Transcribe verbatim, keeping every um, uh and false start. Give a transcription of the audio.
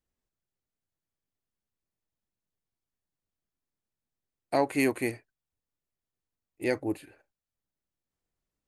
Ah, okay, okay. Ja, gut.